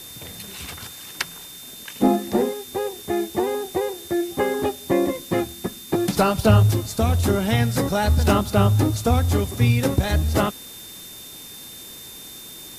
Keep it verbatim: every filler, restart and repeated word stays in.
Stomp, stomp, start your hands a clap. Stomp, stomp, start your feet a pat. Stomp.